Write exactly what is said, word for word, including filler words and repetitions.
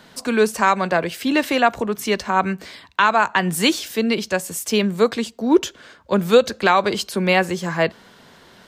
ausgelöst haben und dadurch viele Fehler produziert haben. Aber an sich finde ich das System wirklich gut und wird, glaube ich, zu mehr Sicherheit